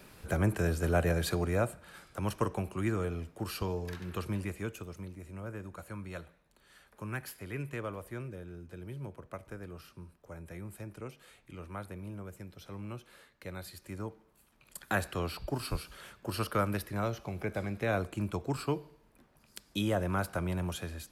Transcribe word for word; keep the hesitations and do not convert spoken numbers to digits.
Desde el área de seguridad damos por concluido el curso dos mil dieciocho dos mil diecinueve de Educación Vial, con una excelente evaluación del, del mismo por parte de los cuarenta y uno centros y los más de mil novecientos alumnos que han asistido a estos cursos, cursos que van destinados concretamente al quinto curso, y además también hemos